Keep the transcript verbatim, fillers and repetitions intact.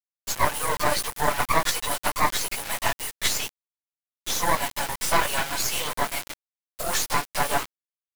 on julkaistu vuonna kaksituhattakaksikymmentäyksi. Suomentanut sarjana Silvonen, kustantaja